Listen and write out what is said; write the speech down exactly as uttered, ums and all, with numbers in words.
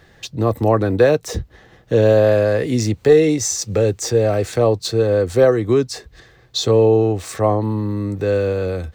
Not more than that. Uh, easy pace, but uh, I felt uh, very good. So from the